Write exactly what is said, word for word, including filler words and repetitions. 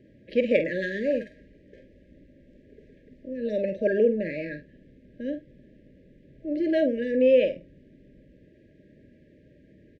คิดเห็นอะไรว่าเราเป็นคนรุ่นไหนอ่ะฮะไม่ใช่เรื่องของเรานี่